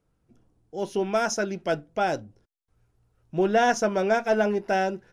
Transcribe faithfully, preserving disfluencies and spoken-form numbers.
o sumasalipad-pad mula sa mga kalangitan